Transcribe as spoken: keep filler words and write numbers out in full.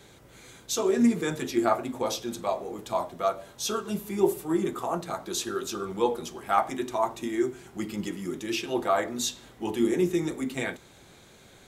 So in the event that you have any questions about what we've talked about, certainly feel free to contact us here at Zurn Wilkins. We're happy to talk to you. We can give you additional guidance. We'll do anything that we can.